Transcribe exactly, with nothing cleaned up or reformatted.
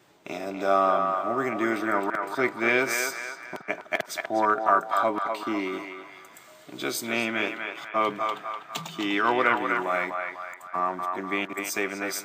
And um, what we're going to do is we're going to right-click this, we're going to export our pub key, and just name it pub key or whatever you like. Um, for convenience, saving this